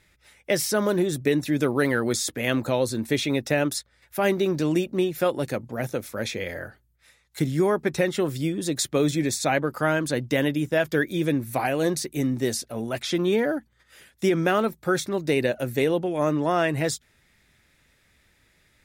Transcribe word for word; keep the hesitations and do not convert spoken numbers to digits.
As someone who's been through the ringer with spam calls and phishing attempts, finding Delete Me felt like a breath of fresh air. Could your potential views expose you to cybercrimes, identity theft, or even violence in this election year? The amount of personal data available online has